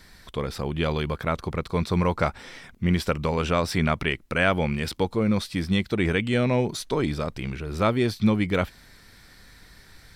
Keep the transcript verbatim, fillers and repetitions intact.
ktoré sa udialo iba krátko pred koncom roka. Minister Doležal si napriek prejavom nespokojnosti z niektorých regiónov stojí za tým, že zaviesť nový graf